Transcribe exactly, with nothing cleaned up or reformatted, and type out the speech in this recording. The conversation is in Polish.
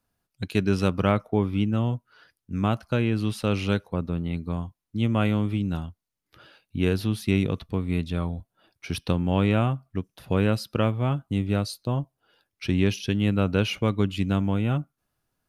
A kiedy zabrakło wino, matka Jezusa rzekła do niego: nie mają wina. Jezus jej odpowiedział: czyż to moja lub twoja sprawa, niewiasto? Czy jeszcze nie nadeszła godzina moja?